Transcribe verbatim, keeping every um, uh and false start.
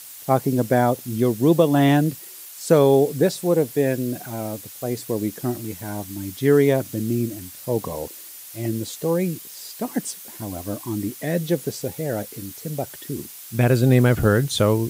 talking about Yoruba land. So this would have been uh, the place where we currently have Nigeria, Benin, and Togo. And the story starts, however, on the edge of the Sahara in Timbuktu. That is a name I've heard, so